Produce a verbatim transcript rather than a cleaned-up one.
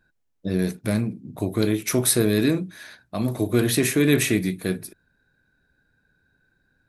Evet, ben kokoreç çok severim ama kokoreçte şöyle bir şey dikkat